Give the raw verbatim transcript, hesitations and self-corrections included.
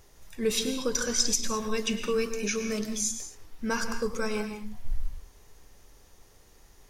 Le film retrace l'histoire vraie du poète et journaliste Mark O'Brien.